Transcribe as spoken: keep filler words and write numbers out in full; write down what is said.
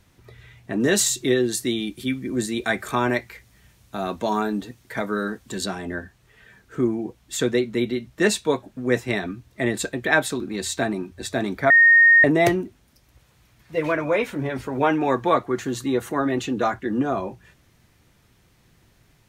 And this is the, he was the iconic uh, Bond cover designer who, so they, they did this book with him, and it's absolutely a stunning, a stunning cover. And then they went away from him for one more book, which was the aforementioned Doctor No.